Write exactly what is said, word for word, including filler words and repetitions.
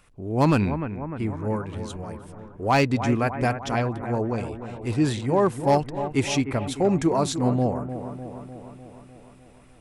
Woman, woman, woman he roared at his wife, why did you let that child go away? It is your fault if she comes home to us no more.